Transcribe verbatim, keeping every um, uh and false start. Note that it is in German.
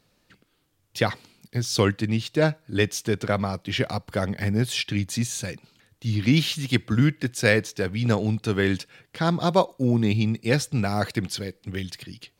Tja, es sollte nicht der letzte dramatische Abgang eines Striezis sein. Die richtige Blütezeit der Wiener Unterwelt kam aber ohnehin erst nach dem Zweiten Weltkrieg.